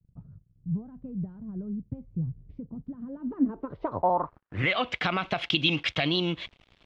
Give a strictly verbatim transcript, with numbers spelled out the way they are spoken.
דבורה קידר הלא היא פסיה, שקוטלה הלבן הפך שחור. ועוד כמה תפקידים קטנים